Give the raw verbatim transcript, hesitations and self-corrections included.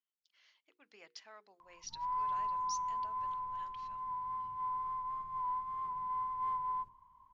It would be a terrible waste if good items end up in a landfill.